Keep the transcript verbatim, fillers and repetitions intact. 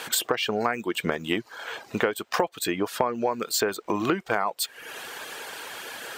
expression language menu and go to property, you'll find one that says loop out